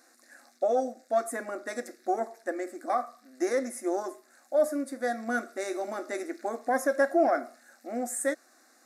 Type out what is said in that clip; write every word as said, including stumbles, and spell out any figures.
Ou pode ser manteiga de porco, que também fica, ó, delicioso. Ou se não tiver manteiga ou manteiga de porco, pode ser até com óleo. Um